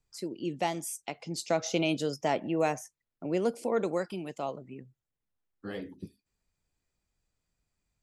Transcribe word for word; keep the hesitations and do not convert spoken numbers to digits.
to events at construction angels dot U S, and we look forward to working with all of you. Great.